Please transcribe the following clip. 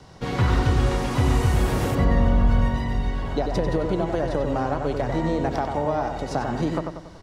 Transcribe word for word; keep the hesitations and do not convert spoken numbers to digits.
อยากเชิญชวนพี่น้องประชาชนมารับบริการที่นี่นะครับเพราะว่าสถานที่